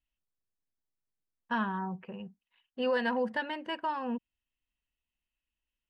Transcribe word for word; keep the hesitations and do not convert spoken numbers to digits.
Ah, ok. Y bueno, justamente con,